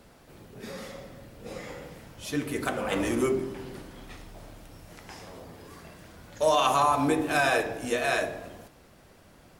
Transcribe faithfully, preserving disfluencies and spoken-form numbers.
shilkii ka dhacay Nairobi oo ahaa mid aad iyo aad